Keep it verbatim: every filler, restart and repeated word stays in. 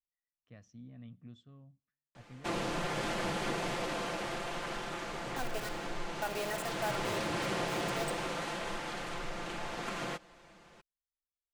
que hacían, e incluso aquellas personas que También, también aceptaron.